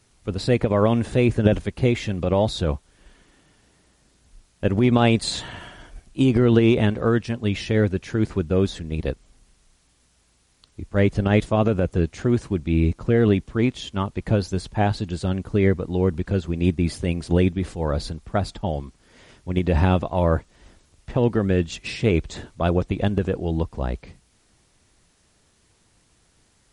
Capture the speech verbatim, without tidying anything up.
for the sake of our own faith and edification, but also that we might eagerly and urgently share the truth with those who need it. We pray tonight, Father, that the truth would be clearly preached, not because this passage is unclear, but, Lord, because we need these things laid before us and pressed home. We need to have our pilgrimage shaped by what the end of it will look like.